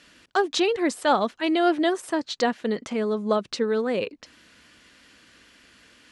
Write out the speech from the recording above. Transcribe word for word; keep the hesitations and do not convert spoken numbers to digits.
Of Jane herself, I know of no such definite tale of love to relate.